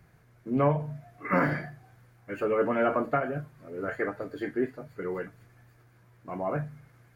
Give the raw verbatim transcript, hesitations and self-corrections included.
No, eso es lo que pone la pantalla. La verdad es que es bastante simplista, pero bueno, vamos a ver.